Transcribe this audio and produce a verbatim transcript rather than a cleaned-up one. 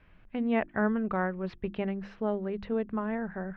and yet Ermengarde was beginning slowly to admire her.